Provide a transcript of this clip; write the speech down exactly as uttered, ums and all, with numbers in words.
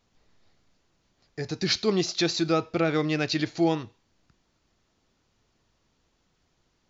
Это ты что мне сейчас сюда отправил мне на телефон